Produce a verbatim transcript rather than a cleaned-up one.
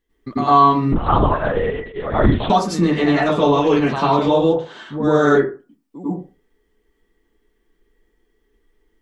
Um, are you processing in an N F L level, even a college level, where